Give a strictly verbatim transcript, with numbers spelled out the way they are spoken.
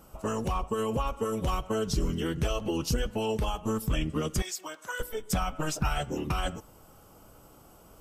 Whopper, Whopper, Whopper, Whopper, Junior, Double, Triple, Whopper, Flame Grill, taste with perfect toppers. I will, I will.